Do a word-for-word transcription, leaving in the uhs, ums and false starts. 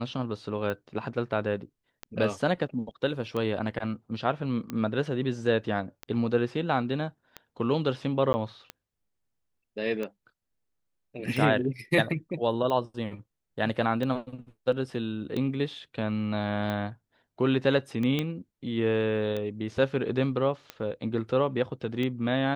ناشونال بس لغات لحد تالتة اعدادي. اه. بس انا كانت مختلفة شوية، انا كان مش عارف المدرسة دي بالذات، يعني المدرسين اللي عندنا كلهم دارسين بره مصر. ده ايه ده؟ مش عارف، غريب. يعني والله العظيم. يعني كان عندنا مدرس الانجليش كان آه، كل ثلاث سنين ي... بيسافر ادنبرا في انجلترا، بياخد تدريب ما